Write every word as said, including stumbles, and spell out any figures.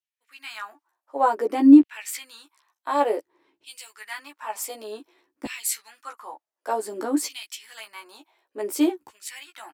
फैनायाव हौवा गोदाननि फारसेनि आरो हिनजाव गोदाननि फारसेनि गाहाय सुबुंफोरखौ गावजों गाव सिनायथि होलायनायनि मोनसे खुंसारि दं।